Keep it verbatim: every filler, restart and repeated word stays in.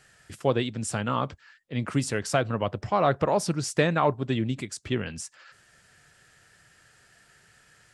before they even sign up and increase their excitement about the product, but also to stand out with a unique experience.